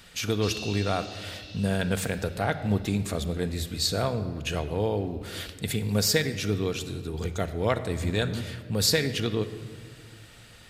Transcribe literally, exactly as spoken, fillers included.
jogadores de qualidade na, na frente de ataque, o Moutinho, que faz uma grande exibição, o Jaló, o, enfim, uma série de jogadores, de, de, o Ricardo Horta, é evidente, uma série de jogadores...